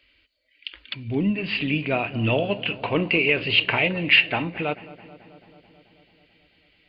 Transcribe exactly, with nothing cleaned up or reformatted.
Bundesliga Nord konnte er sich keinen Stammplatz